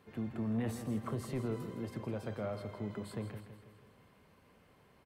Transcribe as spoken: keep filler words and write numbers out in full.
Du, du er næsten i princippet, hvis det kunne lade sig gøre, så kunne du sænke